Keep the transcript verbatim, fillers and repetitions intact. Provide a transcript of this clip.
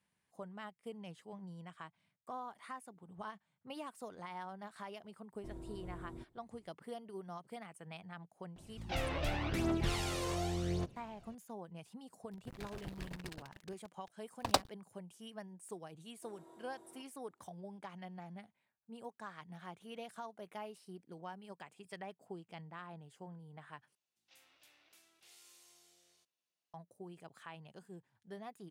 คนมากขึ้นในช่วงนี้นะคะก็ถ้าสมมติว่าไม่อยากโสดแล้วนะคะอยากมีคนคุยสักทีนะคะลองคุยกับเพื่อนดูเนาะเพื่อนอาจจะแนะนำคนที่ถูกแต่คนโสดเนี่ยที่มีคนที่เราเล็งๆอยู่อะโดยเฉพาะเฮ้ยคนนี้เป็นคนที่มันสวยที่สุดเลิศที่สุดของวงการนั้นๆนะมีโอกาสนะคะที่ได้เข้าไปใกล้ชิดหรือว่ามีโอกาสที่จะได้คุยกันได้ในช่วงนี้นะคะลองคุยกับใครเนี่ยก็คือเดินหน้าจีบ